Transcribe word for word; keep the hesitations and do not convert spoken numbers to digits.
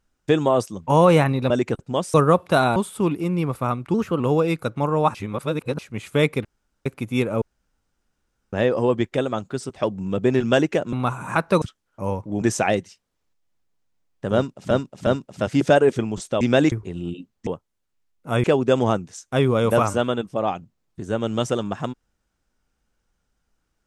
فيلم اصلا. اه يعني لما ملكة مصر. جربت ابصه لاني ما فهمتوش، ولا هو ايه كانت مره واحده ما فاكر، مش فاكر حاجات كتير قوي. ما هي هو بيتكلم عن قصة حب ما بين الملكة ما حتى اه ومس عادي. تمام، فاهم فاهم. ففي فرق في المستوى، في ملك ايوه ال... ايوه وده مهندس. ايوه ايوه ده في فاهم. زمن الفراعنة، في زمن مثلا محمد